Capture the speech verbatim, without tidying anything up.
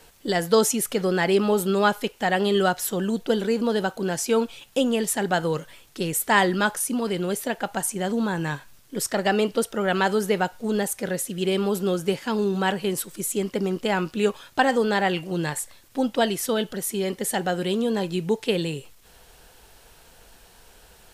Las dosis que donaremos no afectarán en lo absoluto el ritmo de vacunación en El Salvador, que está al máximo de nuestra capacidad humana. Los cargamentos programados de vacunas que recibiremos nos dejan un margen suficientemente amplio para donar algunas, puntualizó el presidente salvadoreño Nayib Bukele.